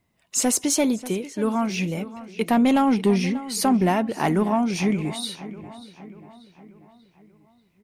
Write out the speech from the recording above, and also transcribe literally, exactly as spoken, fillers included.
Sa spécialité, l'orange julep, est un mélange de jus semblable à l'orange Julius.